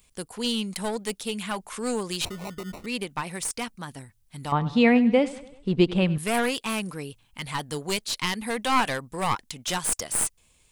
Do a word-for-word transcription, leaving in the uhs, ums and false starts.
The queen told the king how cruelly she had been treated by her stepmother, and on hearing this, he became very angry and had the witch and her daughter brought to justice.